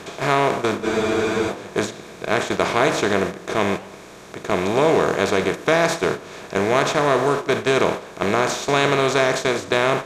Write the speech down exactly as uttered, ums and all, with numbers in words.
how the, is actually the heights are going to become, become lower as I get faster. And watch how I work the diddle. I'm not slamming those accents down.